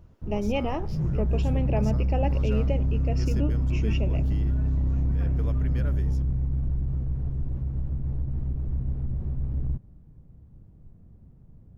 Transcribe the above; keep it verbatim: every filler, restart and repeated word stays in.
Gainera, proposamen gramatikalak egiten ikasi du Xuxenek. Pela primeira vez.